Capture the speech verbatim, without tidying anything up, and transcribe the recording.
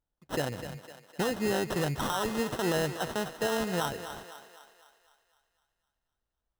With you to empower you to live a fulfilling life.